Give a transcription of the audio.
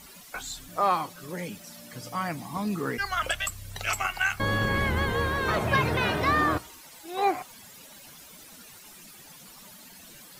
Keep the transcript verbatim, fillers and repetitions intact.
Oh, great, because I'm hungry. Come on, baby. Come on now. Oh, Spider-Man, no!